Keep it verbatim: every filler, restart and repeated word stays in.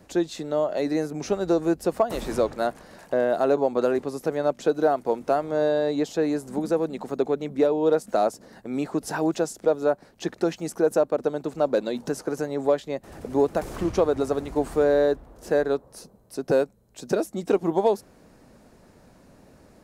No, Adrian zmuszony do wycofania się z okna, ale bomba dalej pozostawiona przed rampą. Tam jeszcze jest dwóch zawodników, a dokładnie Biały oraz Taz. Michu cały czas sprawdza, czy ktoś nie skraca apartamentów na B. No i to skracanie właśnie było tak kluczowe dla zawodników C R C T. Czy teraz Nitro próbował